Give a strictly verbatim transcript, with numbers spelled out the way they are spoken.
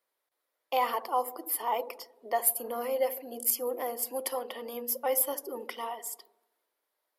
Er hat aufgezeigt, dass die neue Definition eines Mutterunternehmens äußerst unklar ist.